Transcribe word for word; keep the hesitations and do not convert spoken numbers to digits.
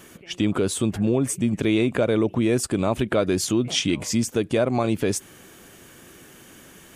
Știm că sunt mulți dintre ei care locuiesc în Africa de Sud și există chiar manifestații